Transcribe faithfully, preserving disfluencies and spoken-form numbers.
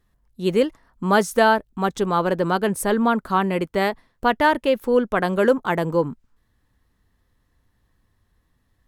இதில் மஜ்தார் மற்றும் அவரது மகன் சல்மான் கான் நடித்த பட்டார் கே ஃபூல் படங்களும் அடங்கும்.